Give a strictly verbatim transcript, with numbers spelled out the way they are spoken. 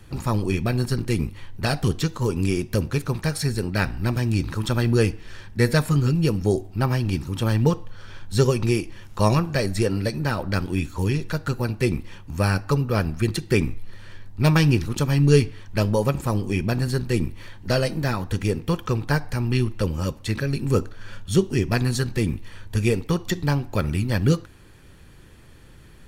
Văn phòng Ủy ban Nhân dân tỉnh đã tổ chức hội nghị tổng kết công tác xây dựng Đảng năm hai nghìn không trăm hai mươi, đề ra phương hướng nhiệm vụ năm hai nghìn không trăm hai mươi mốt. Dự hội nghị có đại diện lãnh đạo Đảng ủy khối các cơ quan tỉnh và công đoàn viên chức tỉnh. Năm hai nghìn không trăm hai mươi, Đảng bộ Văn phòng Ủy ban Nhân dân tỉnh đã lãnh đạo thực hiện tốt công tác tham mưu tổng hợp trên các lĩnh vực, giúp Ủy ban Nhân dân tỉnh thực hiện tốt chức năng quản lý nhà nước,